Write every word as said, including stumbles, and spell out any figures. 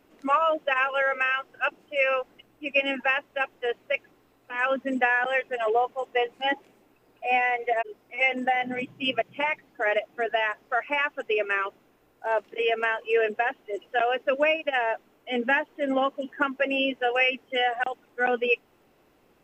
small dollar amounts up to, you can invest up to six thousand dollars in a local business and uh, and then receive a tax credit for that for half of the amount of the amount you invested. So it's a way to invest in local companies, a way to help grow the